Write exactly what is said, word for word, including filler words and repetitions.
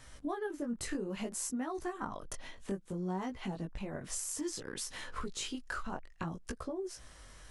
One of them, too, had smelled out that the lad had a pair of scissors, which he cut out the clothes.